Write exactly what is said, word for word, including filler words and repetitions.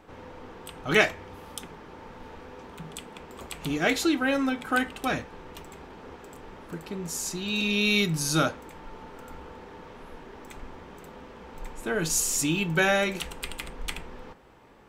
Okay. He actually ran the correct way. Freaking seeds. Is there a seed bag?